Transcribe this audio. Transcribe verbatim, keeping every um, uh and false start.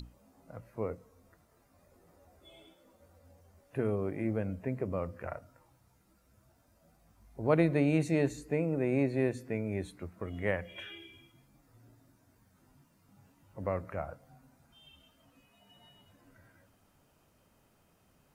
effort to even think about God. What is the easiest thing? The easiest thing is to forget about God.